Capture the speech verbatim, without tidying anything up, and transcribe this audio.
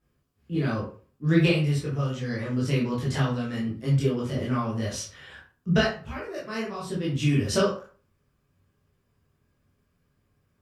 you know, regained his composure and was able to tell them and, and deal with it and all of this. But part of it might have also been Judah. So